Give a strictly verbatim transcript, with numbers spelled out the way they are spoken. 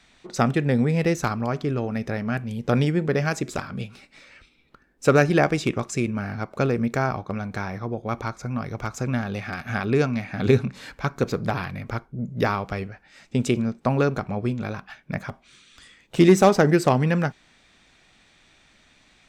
สามจุดหนึ่ง วิ่งให้ได้สามร้อยกิโลในไตรมาสนี้ตอนนี้วิ่งไปได้ห้าสิบสามเองสัปดาห์ที่แล้วไปฉีดวัคซีนมาครับก็เลยไม่กล้าออกกำลังกายเขาบอกว่าพักสักหน่อยก็พักสักนานเลยหาหาเรื่องไงหาเรื่องพักเกือบสัปดาห์เนี่ยพักยาวไปจริงๆต้องเริ่มกลับมาวิ่งแล้วล่ะนะครับคีรีเซา สามจุดสอง มีน้ำหนัก